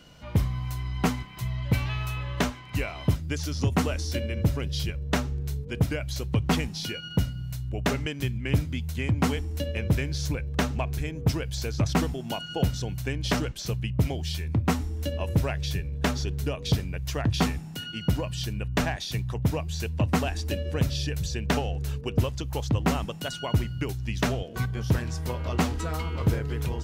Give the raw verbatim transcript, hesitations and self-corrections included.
Yeah, this is a lesson in friendship, the depths of a kinship, where women and men begin with and then slip. My pen drips as I scribble my thoughts on thin strips of emotion, a fraction, seduction, attraction, eruption of passion corrupts if everlasting friendships involved. Would love to cross the line, but that's why we built these walls. We've been friends for a long time, a very close